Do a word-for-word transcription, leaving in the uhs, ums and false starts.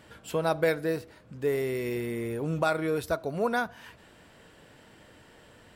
zonas verdes de un barrio de esta comuna.